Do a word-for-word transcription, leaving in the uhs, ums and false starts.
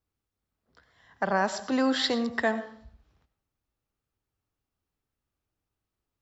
Раз, Плюшенька.